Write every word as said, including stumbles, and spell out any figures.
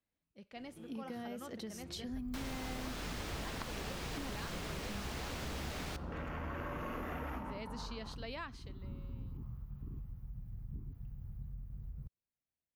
אכנס בכל החלונות, אכנס דרך... זה איזושהי אשליה של...